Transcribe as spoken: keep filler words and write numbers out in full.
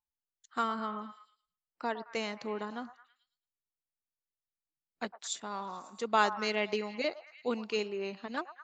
हाँ हाँ, करते हैं थोड़ा ना। अच्छा, जो बाद में रेडी होंगे उनके लिए है ना।